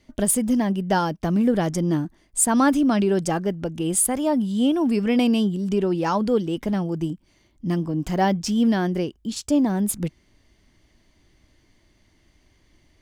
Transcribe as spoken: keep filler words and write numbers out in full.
ಪ್ರಸಿದ್ಧನಾಗಿದ್ದ ಆ ತಮಿಳು ರಾಜನ್ನ ಸಮಾಧಿ ಮಾಡಿರೋ ಜಾಗದ್ ಬಗ್ಗೆ ಸರ್ಯಾಗ್ ಏನೂ ವಿವರಣೆನೇ ಇಲ್ದಿರೋ ಯಾವ್ದೋ ಲೇಖನ ಓದಿ ನಂಗೊಂಥರ ಜೀವ್ನ ಅಂದ್ರೆ ಇಷ್ಟೇನಾ ಅನ್ಸ್‌ಬಿಡ್ತು.